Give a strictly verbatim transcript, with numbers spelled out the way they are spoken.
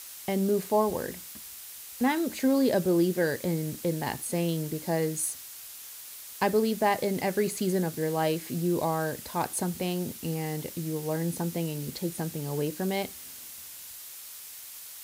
and move forward. And I'm truly a believer in, in that saying, because I believe that in every season of your life, you are taught something and you learn something and you take something away from it.